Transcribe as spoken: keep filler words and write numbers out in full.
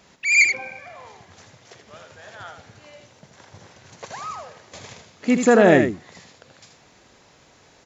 Chycerej!